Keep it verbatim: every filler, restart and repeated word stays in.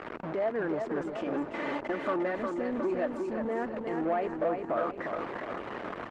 Dead earnestness king. And for medicine, we have sumac and white oak bark.